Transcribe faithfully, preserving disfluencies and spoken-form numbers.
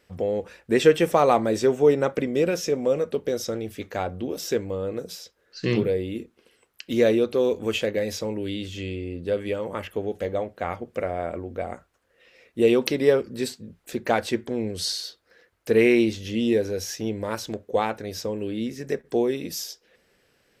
Bom, deixa eu te falar, mas eu vou ir na primeira semana, tô pensando em ficar duas semanas por Sim. aí. E aí eu tô, vou chegar em São Luís de, de avião, acho que eu vou pegar um carro pra alugar. E aí eu queria dis- ficar tipo uns três dias assim, máximo quatro em São Luís e depois